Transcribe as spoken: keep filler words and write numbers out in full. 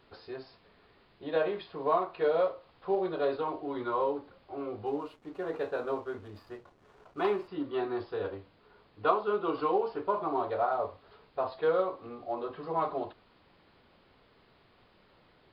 Il arrive souvent que, pour une raison ou une autre, on bouge, puis que le katana veut glisser, même s'il est bien inséré. Dans un dojo, c'est pas vraiment grave, parce qu'on a toujours rencontré